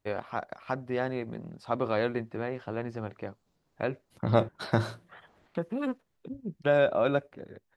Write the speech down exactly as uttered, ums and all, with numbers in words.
ح- حد يعني من صحابي غير لي انتمائي خلاني زملكاوي. حلو. ده اقول لك،